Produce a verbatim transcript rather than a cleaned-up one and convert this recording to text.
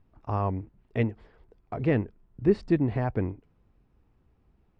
Um, and again, this didn't happen